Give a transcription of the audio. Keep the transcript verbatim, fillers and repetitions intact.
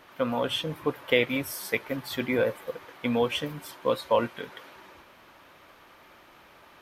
Promotion for Carey's second studio effort, "Emotions", was halted.